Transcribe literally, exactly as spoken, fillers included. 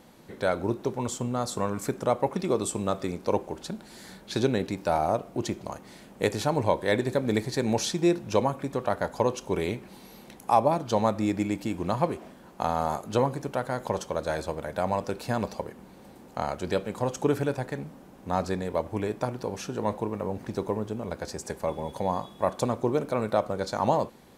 একটা গুরুত্বপূর্ণ সুন্নাহ সুনানুল ফিতরা প্রকৃতিগত সুন্নাহ তিনি তরক করছেন, সেজন্য এটি তার উচিত নয়। এহতেশামুল হক এডি থেকে আপনি লিখেছেন, মসজিদের জমাকৃত টাকা খরচ করে আবার জমা দিয়ে দিলে কি গুনাহ হবে? জমাকৃত টাকা খরচ করা জায়েজ হবে না, এটা আমানতের খেয়ানত হবে। যদি আপনি খরচ করে ফেলে থাকেন না জেনে বা ভুলে, তাহলে তো অবশ্যই জমা করবেন এবং কৃতকর্মের জন্য আল্লাহর কাছে ইস্তেগফার করবেন, ক্ষমা প্রার্থনা করবেন, কারণ এটা আপনার কাছে আমানত।